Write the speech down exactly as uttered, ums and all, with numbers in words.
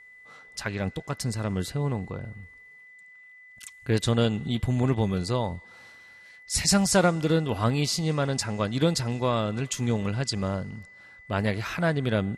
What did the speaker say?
자기랑 똑같은 사람을 세우는 거예요. 그래서 저는 이 본문을 보면서 세상 사람들은 왕이 신임하는 장관, 이런 장관을 중용을 하지만 만약에 하나님이란